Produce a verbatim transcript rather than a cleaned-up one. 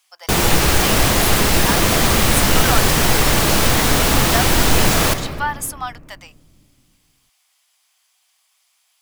ಶಿಫಾರಸು ಮಾಡುತ್ತದೆ.